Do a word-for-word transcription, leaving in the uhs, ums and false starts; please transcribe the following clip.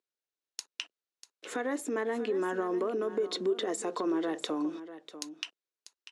Faras ma rangi marombo nobet but asako maratong'.